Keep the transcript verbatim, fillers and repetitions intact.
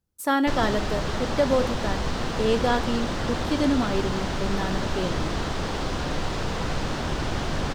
അവസാനകാലത്ത് കുറ്റബോധത്താൽ ഏകാകിയും ദുഃഖിതനുമായിരുന്നു എന്നാണ് കേൾവി.